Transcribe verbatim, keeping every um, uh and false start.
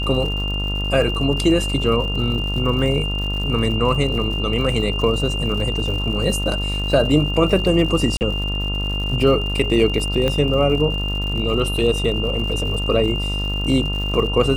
como, a ver, ¿cómo quieres que yo mm, no me, no me enoje, no, no me imagine cosas en una situación como esta? O sea, dim, ponte tú en mi posición. Yo que te digo que estoy haciendo algo, no lo estoy haciendo, empecemos por ahí, y por cosas